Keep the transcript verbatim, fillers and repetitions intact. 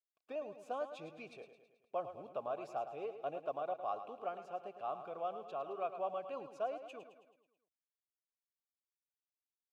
તે ઉત્સાહ ચેપી છે, પણ હું તમારી સાથે અને તમારા પાલતુ પ્રાણી સાથે કામ કરવાનું ચાલુ રાખવા માટે ઉત્સાહિત છું.